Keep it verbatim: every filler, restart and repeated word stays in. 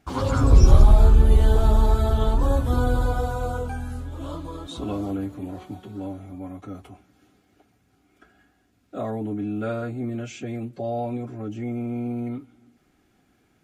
السلام عليكم ورحمة الله وبركاته. أعوذ بالله من الشيطان الرجيم.